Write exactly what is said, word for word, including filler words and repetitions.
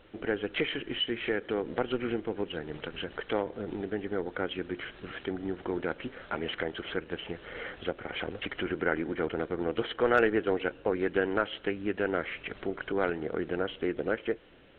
Impreza cieszy się to bardzo dużym powodzeniem, także kto będzie miał okazję być w tym dniu w Gołdapi, a mieszkańców serdecznie zapraszam. Ci, którzy brali udział, to na pewno doskonale wiedzą, że o jedenastej jedenaście, punktualnie o jedenastej jedenaście